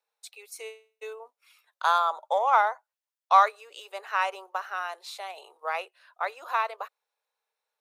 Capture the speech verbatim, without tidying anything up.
you to? Um, or are you even hiding behind shame, right? Are you hiding behind